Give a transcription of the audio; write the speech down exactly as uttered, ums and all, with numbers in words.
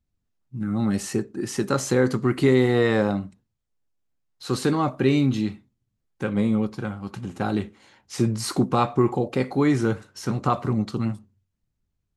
Não, mas você tá certo, porque se você não aprende, também outra, outro detalhe, se desculpar por qualquer coisa, você não tá pronto, né?